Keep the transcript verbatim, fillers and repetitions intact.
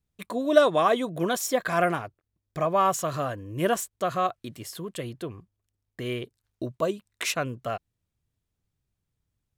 प्रतिकूलवायुगुणस्य कारणात् प्रवासः निरस्तः इति सूचयितुं ते उपैक्षन्त।